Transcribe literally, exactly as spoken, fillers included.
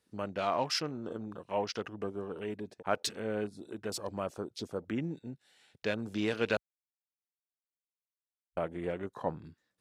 man da auch schon im Rausch darüber geredet hat, äh, das auch mal ver- zu verbinden, dann wäre das Frage ja gekommen.